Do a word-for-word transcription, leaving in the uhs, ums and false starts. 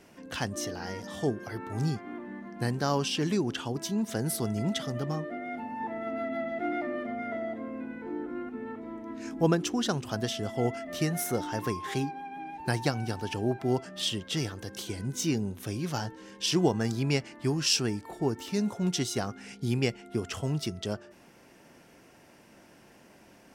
看起来厚而不腻，难道是六朝金粉所凝成的吗？我们初上船的时候，天色还未黑，那样样的柔波是这样的恬静委婉，使我们一面有水阔天空之想，一面又憧憬着